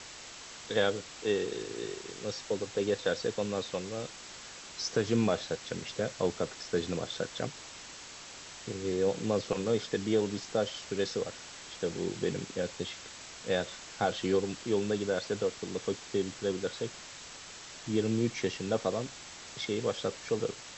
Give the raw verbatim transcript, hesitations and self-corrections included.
Eğer e, nasip olur da geçersek ondan sonra stajımı başlatacağım işte. Avukatlık stajını başlatacağım. E, ondan sonra işte bir yıl bir staj süresi var. İşte bu benim yaklaşık, eğer her şey yorum, yolunda giderse dört yılda fakülteyi bitirebilirsek yirmi üç yaşında falan şeyi başlatmış oluyorum.